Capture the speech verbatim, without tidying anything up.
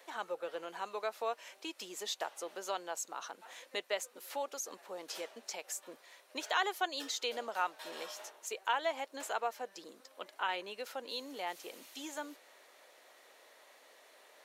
Hamburgerinnen und Hamburger vor, die diese Stadt so besonders machen. Mit besten Fotos und pointierten Texten. Nicht alle von ihnen stehen im Rampenlicht. Sie alle hätten es aber verdient. Und einige von ihnen lernt ihr in diesem